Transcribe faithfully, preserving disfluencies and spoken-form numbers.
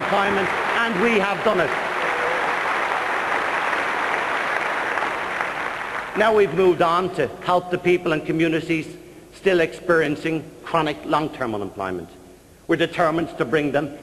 Climate, and we have done it. Now we've moved on to help the people and communities still experiencing chronic long-term unemployment. We're determined to bring them